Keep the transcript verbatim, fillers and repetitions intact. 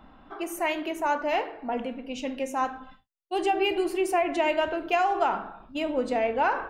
किस साइन के साथ है, मल्टीप्लिकेशन के साथ। तो जब ये दूसरी साइड जाएगा तो क्या होगा, ये हो जाएगा